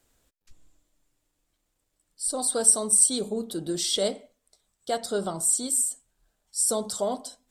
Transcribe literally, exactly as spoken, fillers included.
cent soixante-six route de Chaix, quatre-vingt-six, cent trente,